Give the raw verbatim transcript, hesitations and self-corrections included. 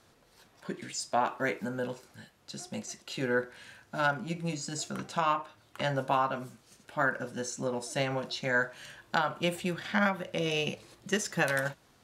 put your spot right in the middle. That just makes it cuter. Um, you can use this for the top and the bottom part of this little sandwich here. Um, if you have a disc cutter,